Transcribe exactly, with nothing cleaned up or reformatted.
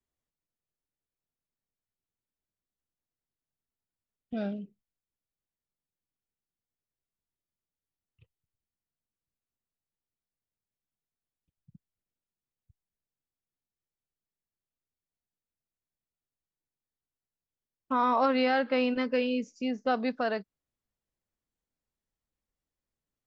हम्म। हाँ, और यार कहीं ना कहीं इस चीज का भी फर्क